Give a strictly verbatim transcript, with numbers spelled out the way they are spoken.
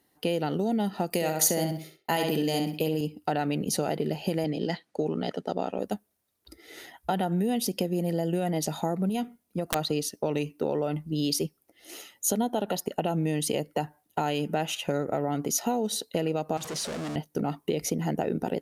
Keilan luona hakeakseen äidilleen eli Adamin isoäidille Helenille kuuluneita tavaroita. Adam myönsi Kevinille lyöneensä Harmonia, joka siis oli tuolloin viisi. Sanatarkasti Adam myönsi, että I bashed her around this house, eli vapaasti suomennettuna pieksin häntä ympäri